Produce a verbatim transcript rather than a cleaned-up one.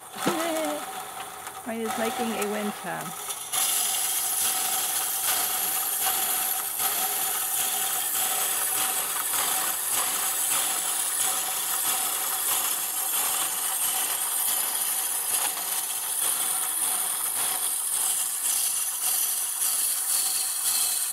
Mine is making a wind chime.